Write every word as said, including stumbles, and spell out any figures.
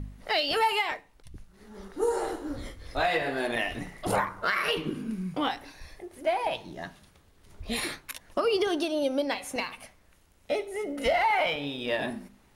Hey, get back here! Wait a minute. What? It's day. Yeah. What were you doing getting your midnight snack? It's a day.